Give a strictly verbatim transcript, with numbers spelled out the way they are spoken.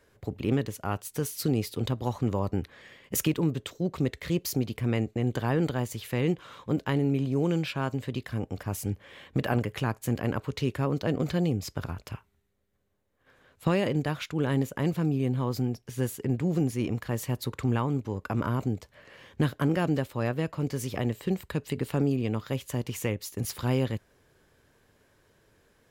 Probleme des Arztes zunächst unterbrochen worden. Es geht um Betrug mit Krebsmedikamenten in dreiunddreißig Fällen und einen Millionenschaden für die Krankenkassen. Mit angeklagt sind ein Apotheker und ein Unternehmensberater. Feuer im Dachstuhl eines Einfamilienhauses in Duvensee im Kreis Herzogtum Lauenburg am Abend. Nach Angaben der Feuerwehr konnte sich eine fünfköpfige Familie noch rechtzeitig selbst ins Freie retten.